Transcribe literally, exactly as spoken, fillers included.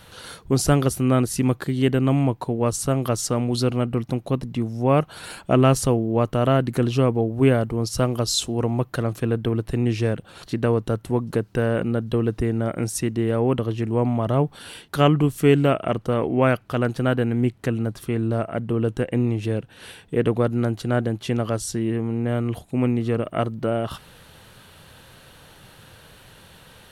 Wasan gasa na si makage da nan maka wasan gasa muzar na Dalton Cote d'Ivoire Alasa Ouattara digal jawaba wuya da wasan gasa wurin makalan filar daulatin Niger ci da wata tuwagata na daulatin na N C D A O daga jilwan Maraw kaldu fela arta waya kalantana da mikal na fela a daulatin Niger ya da gwadnan cina da cina gasa na hukumar Niger arda